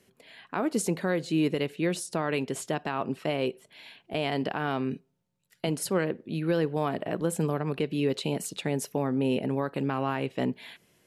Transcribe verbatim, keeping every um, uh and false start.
I would just encourage you that if you're starting to step out in faith and um, and sort of you really want, uh, listen, Lord, I'm going to give you a chance to transform me and work in my life and